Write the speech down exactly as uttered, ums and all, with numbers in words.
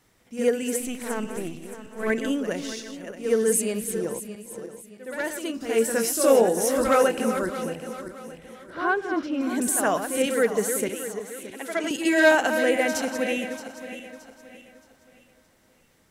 the Elysi Campi, or in English, the Elysian Field, the resting place of souls heroic and virtuous. Constantine himself favored this city, and from the era of late antiquity,